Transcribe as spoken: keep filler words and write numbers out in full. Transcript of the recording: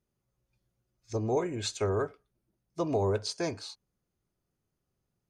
The more you stir, the more it stinks.